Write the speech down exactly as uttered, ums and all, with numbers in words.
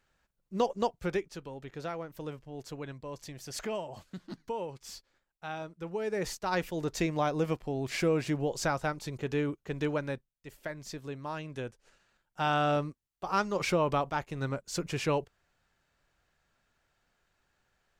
not not predictable because I went for Liverpool to win and both teams to score. But um, the way they stifled a team like Liverpool shows you what Southampton can do can do when they're defensively minded. Um, but I'm not sure about backing them at such a short